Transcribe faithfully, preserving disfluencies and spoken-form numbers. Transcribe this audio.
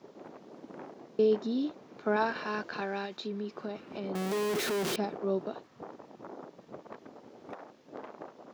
Peggy, Prabhakara Jimmy Quek and True Cat Robot.